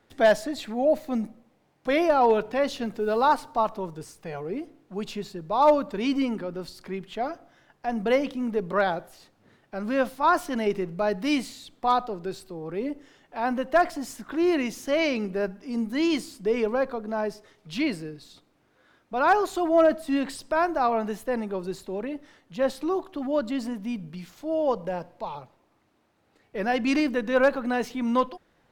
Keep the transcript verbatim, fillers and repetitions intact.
passage, we often pay our attention to the last part of the story, which is about reading of the scripture and breaking the bread. And we are fascinated by this part of the story. And the text is clearly saying that in this they recognize Jesus. But I also wanted to expand our understanding of the story. Just look to what Jesus did before that part. And I believe that they recognize him not